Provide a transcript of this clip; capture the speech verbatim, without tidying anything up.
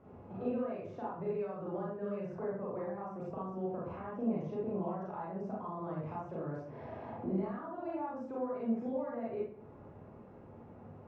Eagle eight shot video of the one million square foot warehouse responsible for packing and shipping large items to online customers. Now that we have a store in Florida, it